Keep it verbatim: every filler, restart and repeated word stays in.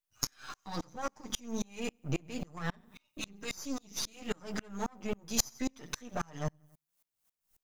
En droit coutumier des Bédouins, il peut signifier le règlement d'une dispute tribale.